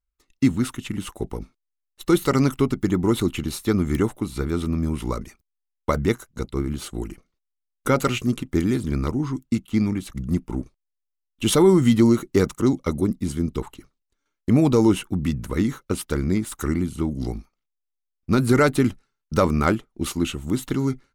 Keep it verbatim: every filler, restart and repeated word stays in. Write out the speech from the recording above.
и выскочили скопом. С той стороны кто-то перебросил через стену веревку с завязанными узлами. Побег готовили с воли. Каторжники перелезли наружу и кинулись к Днепру. Часовой увидел их и открыл огонь из винтовки. Ему удалось убить двоих, остальные скрылись за углом. Надзиратель Давналь, услышав выстрелы,